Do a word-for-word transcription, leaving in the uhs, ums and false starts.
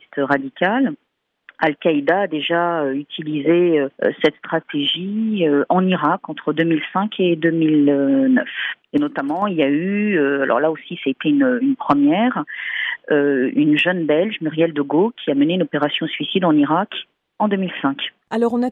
radicale. Al-Qaïda a déjà euh, utilisé euh, cette stratégie euh, en Irak entre deux mille cinq et deux mille neuf. Et notamment, il y a eu, euh, alors là aussi c'était une, une première, euh, une jeune Belge, Muriel Degault, qui a mené une opération suicide en Irak en deux mille cinq. Alors on a